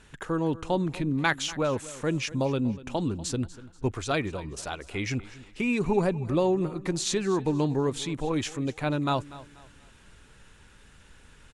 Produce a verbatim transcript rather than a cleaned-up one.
Colonel Tomkin Maxwell Frenchmullen Tomlinson, who presided on the sad occasion, he who had blown a considerable number of sepoys from the cannon mouth.